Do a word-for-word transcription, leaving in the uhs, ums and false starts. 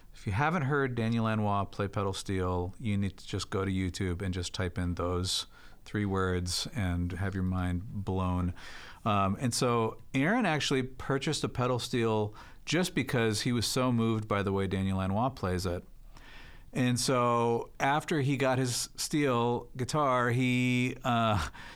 If you haven't heard Daniel Lanois play pedal steel, you need to just go to YouTube and just type in those three words and have your mind blown. Um, and so Aaron actually purchased a pedal steel just because he was so moved by the way Daniel Lanois plays it. And so after he got his steel guitar, he uh,